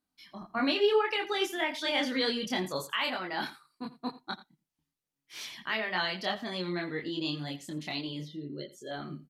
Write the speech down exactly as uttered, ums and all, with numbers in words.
Or maybe you work at a place that actually has real utensils. I don't know. I don't know. I definitely remember eating like some Chinese food with some